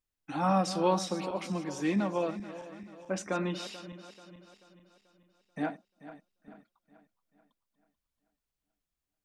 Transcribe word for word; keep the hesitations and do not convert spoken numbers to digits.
Ah, so was habe ich auch schon mal gesehen, aber weiß gar nicht. Ja,